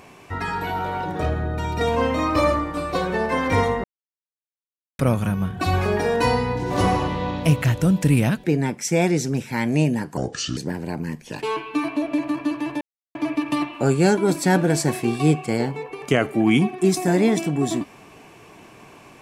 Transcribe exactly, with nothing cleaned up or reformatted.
Πρόγραμμα εκατόν τρία. Πει να ξέρεις μηχανή να κόψεις μαύρα μάτια. Ο Γιώργος Τσάμπρας αφηγείται και ακούει ιστορίες του Μπουζουκ.